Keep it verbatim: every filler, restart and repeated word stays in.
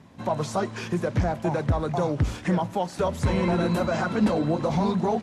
Father sight is that path to that dollar dough. Am I fucked up saying that it never happened? No, will the hunger grow?